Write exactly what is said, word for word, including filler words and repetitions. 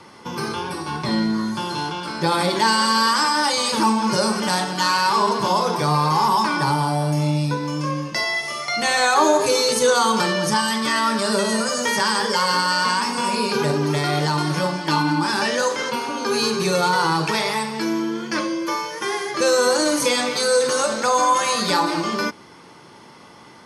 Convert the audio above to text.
Trời đã không thương nên nào khổ trọn đời. Nếu khi xưa mình xa nhau như xa lạ, đừng để lòng rung động lúc vừa quen. Cứ xem như nước đôi dòng